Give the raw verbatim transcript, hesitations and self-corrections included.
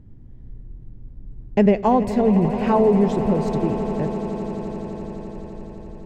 And they all tell you how you're supposed to be.